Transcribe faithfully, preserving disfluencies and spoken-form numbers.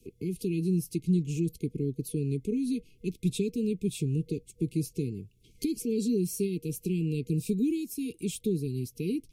автор один из техник жесткой провокационной прозе, отпечатанной почему-то в Пакистане. Как сложилась вся эта странная конфигурация и что за ней стоит,